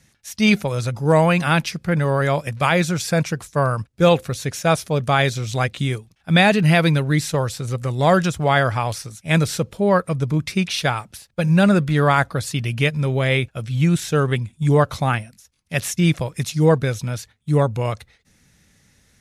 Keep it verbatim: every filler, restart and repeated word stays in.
Stifel is a growing entrepreneurial, advisor-centric firm built for successful advisors like you. Imagine having the resources of the largest wirehouses and the support of the boutique shops, but none of the bureaucracy to get in the way of you serving your clients. At Stifel, it's your business, your book.